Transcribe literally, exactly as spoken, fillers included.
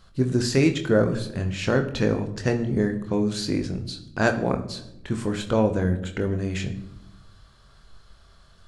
Give the sage grouse and sharp-tail ten-year closed seasons at once to forestall their extermination.